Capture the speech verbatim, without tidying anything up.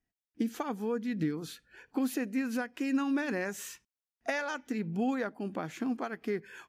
e favor de Deus, concedidos a quem não merece. Ela atribui a compaixão para que